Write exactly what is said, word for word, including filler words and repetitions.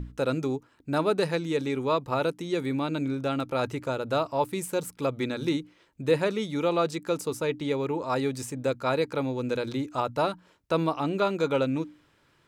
ಹತ್ತರಂದು ನವದೆಹಲಿಯಲ್ಲಿರುವ ಭಾರತೀಯ ವಿಮಾನ ನಿಲ್ದಾಣ ಪ್ರಾಧಿಕಾರದ ಆಫೀಸರ್ಸ್ ಕ್ಲಬ್ಬಿನಲ್ಲಿ ದೆಹಲಿ ಯುರಾಲಜಿಕಲ್ ಸೊಸೈಟಿಯವರು ಆಯೋಜಿಸಿದ್ದ ಕಾರ್ಯಕ್ರಮವೊಂದರಲ್ಲಿ ಆತ ತಮ್ಮ ಅಂಗಾಂಗಗಳನ್ನು